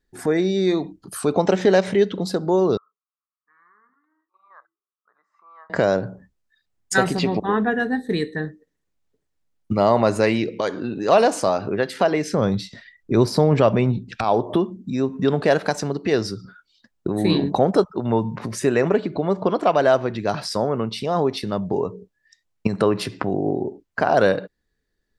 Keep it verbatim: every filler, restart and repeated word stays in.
Foi foi contra filé frito com cebola, cara. Só Ah, que, só tipo, faltou uma batata frita. não, mas aí, olha olha só, eu já te falei isso antes. Eu sou um jovem alto e eu, eu não quero ficar acima do peso. Eu, Sim. conta, o meu- você lembra que como, quando eu trabalhava de garçom, eu não tinha uma rotina boa. Então, tipo, cara.